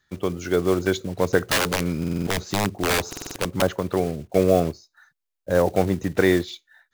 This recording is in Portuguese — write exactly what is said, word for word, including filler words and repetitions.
todos os jogadores, este não consegue estar bem com cinco, ou quanto mais contra um, com onze, é, ou com vinte e três.